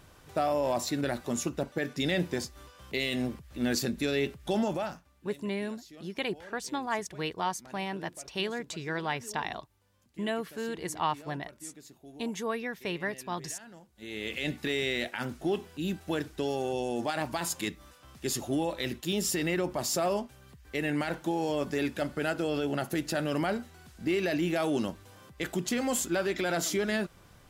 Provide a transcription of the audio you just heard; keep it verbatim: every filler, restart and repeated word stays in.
estado haciendo las consultas pertinentes en, en el sentido de cómo va. With Noom, you get a personalized weight loss plan that's tailored to your lifestyle. No food is off limits. Enjoy your favorites while dis- eh, entre Ancud y Puerto Varas Basket, que se jugó el quince de enero pasado en el marco del campeonato de una fecha normal de la Liga uno. Escuchemos las declaraciones.